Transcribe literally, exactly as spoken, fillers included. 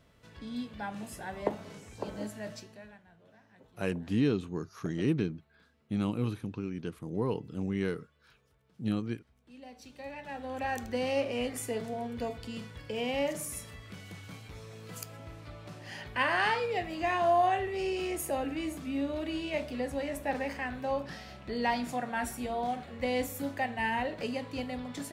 Y vamos a ver quién es la chica ganadora. Ideas were created. You know, it was a completely different world. And we are, you know, the, y la chica ganadora de el segundo kit es... ¡Ay, mi amiga Olvis! Olvis Beauty. Aquí les voy a estar dejando la información de su canal. Ella tiene muchos